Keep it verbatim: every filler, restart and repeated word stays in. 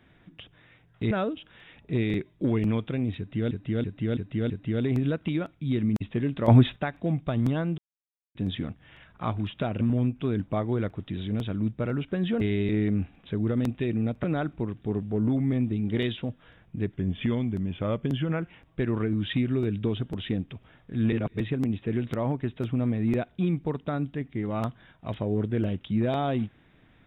eh, o en otra iniciativa, iniciativa, iniciativa, iniciativa, iniciativa legislativa, y el Ministerio del Trabajo está acompañando la atención a ajustar el monto del pago de la cotización a salud para los pensiones, eh, seguramente en una tonal por, por volumen de ingreso de pensión, de mesada pensional, pero reducirlo del doce por ciento. Le parece al Ministerio del Trabajo que esta es una medida importante que va a favor de la equidad y